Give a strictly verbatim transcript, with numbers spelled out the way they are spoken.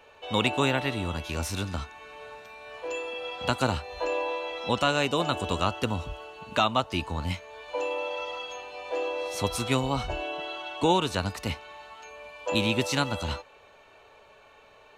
乗り越えられるような気がするんだ。だから、お互いどんなことがあっても頑張っていこうね。卒業はゴールじゃなくて入り口なんだから。